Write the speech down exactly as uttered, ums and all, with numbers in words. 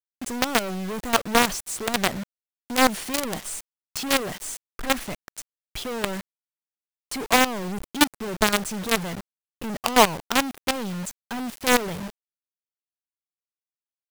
love without rust's leaven, love fearless, tearless, perfect, pure, to all with equal bounty given, in all unfeigned, unfailing,